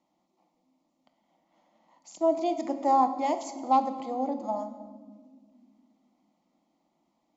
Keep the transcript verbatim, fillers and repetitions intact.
смотреть джи ти эй пять лада приора два